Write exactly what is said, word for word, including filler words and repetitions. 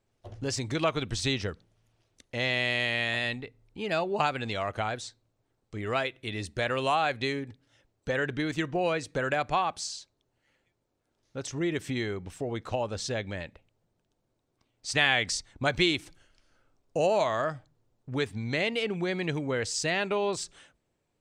Listen, good luck with the procedure. And, you know, we'll have it in the archives. But you're right. It is better live, dude. Better to be with your boys. Better to have pops. Let's read a few before we call the segment. Snags, my beef. Or with men and women who wear sandals